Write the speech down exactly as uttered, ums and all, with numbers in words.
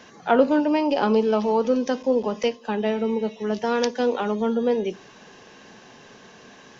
އަޅުގަނޑުމެންގެ އަމިއްލަ ހޯދުންތަކުން ގޮތެއް ކަނޑައެޅުމުގެ ކުޅަދާނަކަށް އަޅުގަނޑުމެން ލިބިފަ